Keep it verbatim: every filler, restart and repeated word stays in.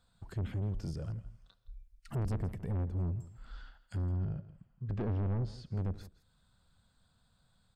وكان حيموت الزلمة. أنا بتذكر كنت قاعد هون أه بدي أجلس، بدي